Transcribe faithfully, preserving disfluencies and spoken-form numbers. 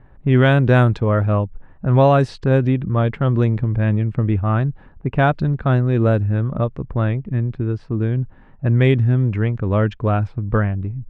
He ran down to our help, and while I steadied my trembling companion from behind, the captain kindly led him up the plank into the saloon and made him drink a large glass of brandy.